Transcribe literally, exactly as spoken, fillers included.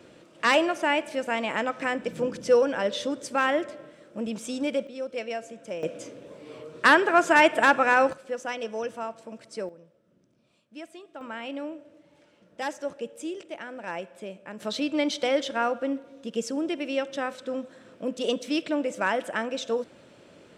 Einerseits für seine anerkannte Funktion als Schutzwald und im Sinne der Biodiversität. Andererseits aber auch für seine Wohlfahrtsfunktion. Wir sind der Meinung, dass durch gezielte Anreize an verschiedenen Stellschrauben die gesunde Bewirtschaftung und die Entwicklung des Walds angestoßen